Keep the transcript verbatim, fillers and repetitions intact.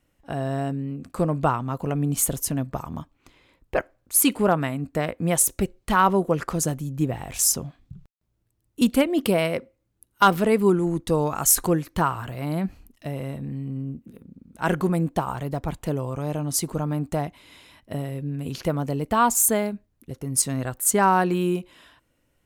ehm, con Obama, con l'amministrazione Obama. Però sicuramente mi aspettavo qualcosa di diverso. I temi che avrei voluto ascoltare, ehm, argomentare da parte loro erano sicuramente ehm, il tema delle tasse, le tensioni razziali,